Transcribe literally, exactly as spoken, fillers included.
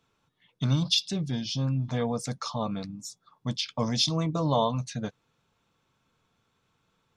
In each division there was a commons, which originally belonged to the